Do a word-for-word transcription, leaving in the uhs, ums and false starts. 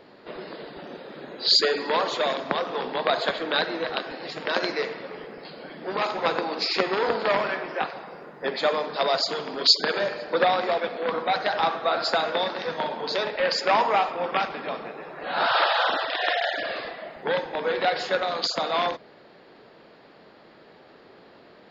سه ماه چهار ماه نه ماه بچه‌شو ندیده، عزیزشو ندیده، اون وقت اومده بود شنون لاله میزد. امشب هم توسط مسلمه خدایا به قربت اول سرباز امام حسین اسلام را قربت نجات بده. گفت عبیدش چرا سلام